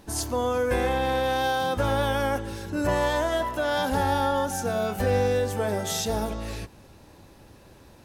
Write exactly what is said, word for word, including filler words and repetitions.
It's forever. Let the house of Israel shout.